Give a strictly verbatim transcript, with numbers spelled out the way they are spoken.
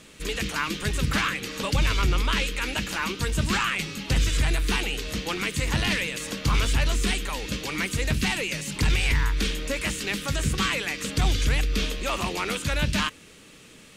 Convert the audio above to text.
Me the clown prince of crime, but when I'm on the mic, I'm the clown prince of rhyme. That's just kind of funny, one might say hilarious. Homicidal psycho, one might say nefarious. Come here, take a sniff of the Smilex. Don't trip, you're the one who's gonna die.